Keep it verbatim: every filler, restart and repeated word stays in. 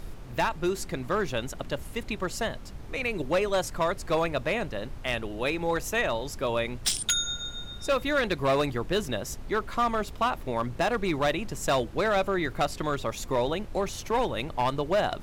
That boosts conversions up to fifty percent, meaning way less carts going abandoned and way more sales going. So if you're into growing your business, your commerce platform better be ready to sell wherever your customers are scrolling or strolling on the web.